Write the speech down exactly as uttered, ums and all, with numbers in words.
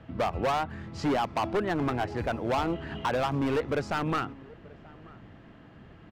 bahwa siapapun yang menghasilkan uang adalah milik bersama.